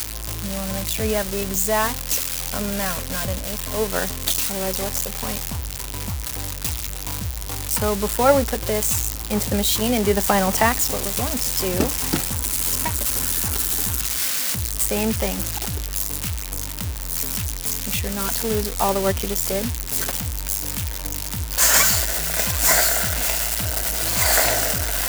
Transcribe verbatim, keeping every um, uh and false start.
You want to make sure you have the exact amount, not an eighth over, otherwise what's the point? So before we put this into the machine and do the final tacks, what we're going to do is press it. Same thing. Make sure not to lose all the work you just did.